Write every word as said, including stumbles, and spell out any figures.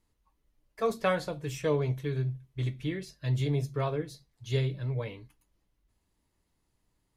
Co-stars of the show included Billy Pearce and Jimmy's brothers, Jay and Wayne.